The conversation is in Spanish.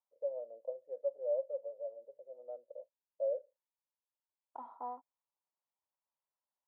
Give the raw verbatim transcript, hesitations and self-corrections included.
como en un concierto privado, pero pues realmente estás en un antro, ¿sabes? Ajá.